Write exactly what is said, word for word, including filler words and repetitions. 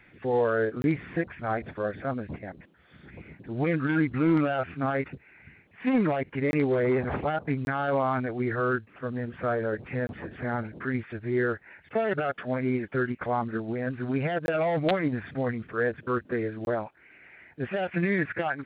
for at least six nights for our summit attempt. The wind really blew last night. Seemed like it anyway, and the flapping nylon that we heard from inside our tents, it sounded pretty severe. It's probably about twenty to thirty kilometer winds, and we had that all morning this morning for Ed's birthday as well. This afternoon it's gotten